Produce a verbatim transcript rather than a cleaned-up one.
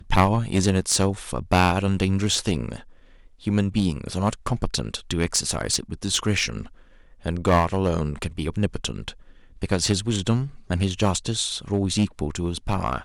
Power is in itself a bad and dangerous thing. Human beings are not competent to exercise it with discretion, and God alone can be omnipotent, because his wisdom and his justice are always equal to his power.